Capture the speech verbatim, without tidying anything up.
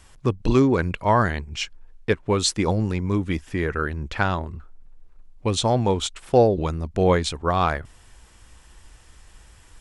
The Blue and Orange, it was the only movie theater in town, was almost full when the boys arrived.